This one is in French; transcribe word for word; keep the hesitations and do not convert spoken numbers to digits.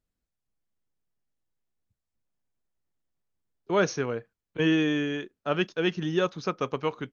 Ouais, c'est vrai. Mais avec avec l'I A, tout ça, t'as pas peur que